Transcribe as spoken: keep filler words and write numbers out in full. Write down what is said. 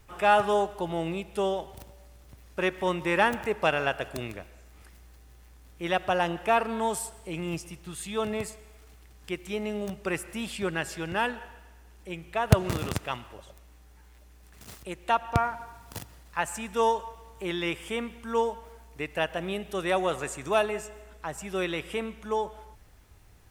marcado como un hito preponderante para la Tacunga, el apalancarnos en instituciones que tienen un prestigio nacional en cada uno de los campos. Etapa ha sido el ejemplo de tratamiento de aguas residuales, ha sido el ejemplo